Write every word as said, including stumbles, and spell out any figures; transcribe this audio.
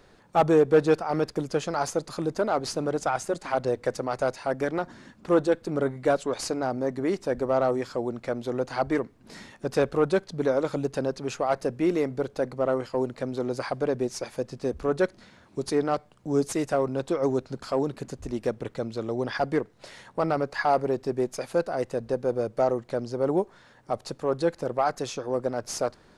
أبي بجت عمت كلتشن عصرت خلتن أبي استمرت عصرت حدا كتماتات حجرنا بروجكت مرقات وحسنا مجبي تجبراوي خون كم زلة حبيرم. الت بروجكت بالعلى خلتنا تبشوعات بيلين بر تجبراوي خون كم زلة حبر بيت صحفة الت بروجكت وتصينات وتصيتها ونتوع وتنخون كتتلي جبر كم زلة ون حبيرم. وانا متحابر بيت صحفة عيت الدبب بارود كم زبلو أبت بروجكت أربعة شهور وجنات السات